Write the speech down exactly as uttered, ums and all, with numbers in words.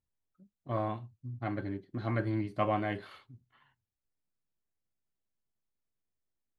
اه، محمد هنيدي محمد هنيدي طبعا، ايوه.